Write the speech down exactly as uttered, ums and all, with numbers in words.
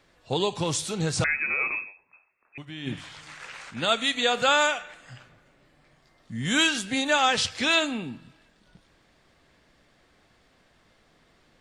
Holocaust'un hesabı. Bu bir. Namibya'da yüz bini aşkın